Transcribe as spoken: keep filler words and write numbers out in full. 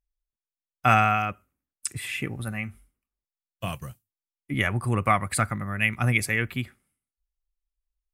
uh, shit, what was her name? Barbara. Yeah, we'll call her Barbara because I can't remember her name. I think it's Aoki.